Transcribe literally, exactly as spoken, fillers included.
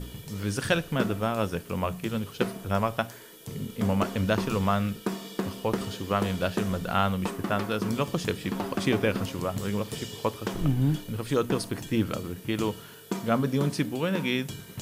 וזה חלק מהדבר הזה, כלומר, כאילו אני חושב, אתה אמרת, אם עמדה של אומן פחות חשובה מעמדה של מדען או משפטן, אז אני לא חושב שהיא, פחות, שהיא יותר חשובה, אבל אני לא חושב שהיא פחות חשובה. Mm-hmm. אני חושב שהיא עוד פרספקטיבה, וכאילו, גם בדיון ציבורי נגיד,